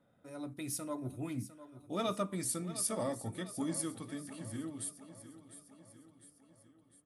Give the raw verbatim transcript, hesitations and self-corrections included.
ela pensando algo ruim, ou ela tá pensando em, sei lá, qualquer coisa e eu tô tendo que ver os